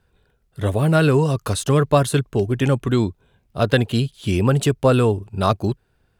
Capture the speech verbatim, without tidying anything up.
రవాణాలో ఆ customer parcel పోగొట్టినప్పుడు అతనికి ఏమని చెప్పాలో నాకు